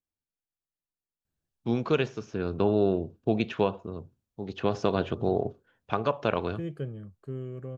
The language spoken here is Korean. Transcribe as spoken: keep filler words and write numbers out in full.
뭉클했었어요. 너무 보기 좋았어. 보기 좋았어가지고 반갑더라고요. 그니까요. 그런